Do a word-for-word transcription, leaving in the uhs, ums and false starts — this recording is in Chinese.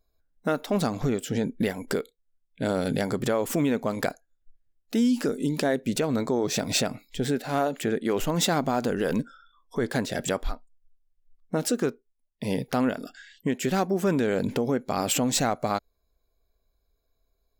那通常会有出现两个呃两个比较负面的观感。第一个应该比较能够想象，就是他觉得有双下巴的人会看起来比较胖。那这个诶当然了，因为绝大部分的人都会把双下巴